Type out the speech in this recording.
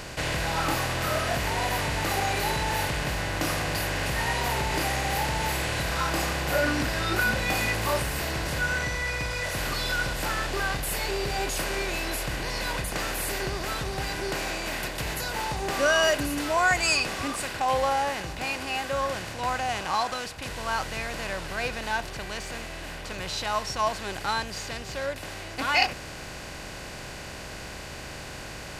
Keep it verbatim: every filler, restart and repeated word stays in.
Good morning, Pensacola and Panhandle and Florida and all those people out there that are brave enough to listen to Michelle Salzman Uncensored. I